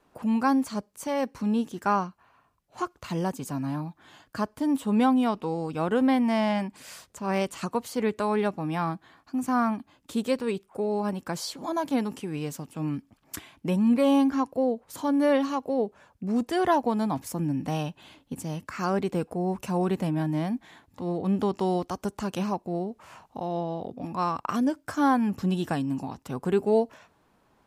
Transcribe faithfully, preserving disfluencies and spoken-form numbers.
공간 자체의 분위기가 확 달라지잖아요. 같은 조명이어도 여름에는 저의 작업실을 떠올려 보면 항상 기계도 있고 하니까 시원하게 해놓기 위해서 좀 냉랭하고 서늘하고 무드라고는 없었는데 이제 가을이 되고 겨울이 되면은 또 온도도 따뜻하게 하고 어 뭔가 아늑한 분위기가 있는 것 같아요. 그리고